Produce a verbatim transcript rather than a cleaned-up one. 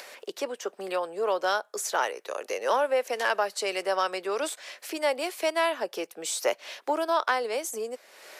iki buçuk milyon euroda ısrar ediyor deniyor ve Fenerbahçe ile devam ediyoruz. Finali Fener hak etmişti. Bruno Alves yeni